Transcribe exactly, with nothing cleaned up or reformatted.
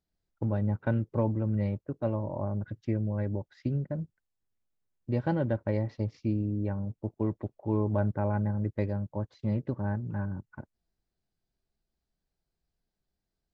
Kebanyakan problemnya itu kalau anak kecil mulai boxing kan, dia kan ada kayak sesi yang pukul-pukul bantalan yang dipegang coach-nya itu kan. Nah, Kak